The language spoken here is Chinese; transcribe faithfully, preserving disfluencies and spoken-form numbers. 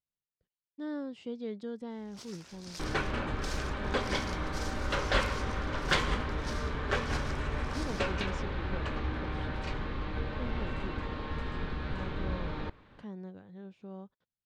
那学姐就在护理站的时候，那种时间是不会有课时，会会有自己，然后就看那个人，就是说，